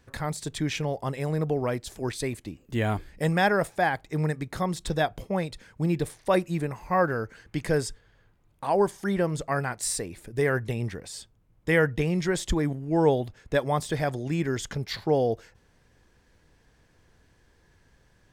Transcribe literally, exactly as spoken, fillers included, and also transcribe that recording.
constitutional unalienable rights for safety. Yeah. And matter of fact, and when it becomes to that point, we need to fight even harder because our freedoms are not safe. They are dangerous. They are dangerous to a world that wants to have leaders control